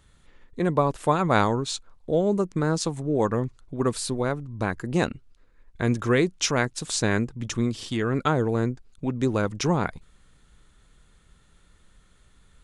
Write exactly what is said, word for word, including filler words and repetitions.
In about five hours, all that mass of water would have swept back again, and great tracts of sand between here and Ireland would be left dry.